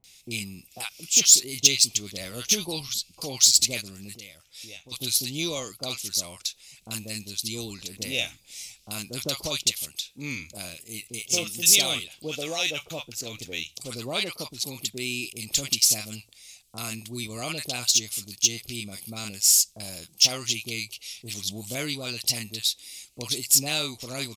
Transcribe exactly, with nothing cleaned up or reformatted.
in uh, just adjacent to Adare. There are two courses together in Adare. Yeah. But there's the newer golf resort, and then there's the old Adare. Yeah. And they're, they're quite different. Mm. Uh, it, it, so in the style. Where the Ryder Cup is going to be? Where the Ryder Cup is going to be in twenty-seven. And we were on it last year for the J P McManus uh, charity gig. It was very well attended, but it's now what I would